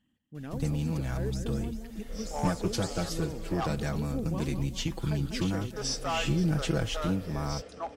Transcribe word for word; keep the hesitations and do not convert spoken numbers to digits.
De minune amândoi. Mi-a cruțat astfel cruda de a mă îndeletnici cu minciuna și în același timp m-a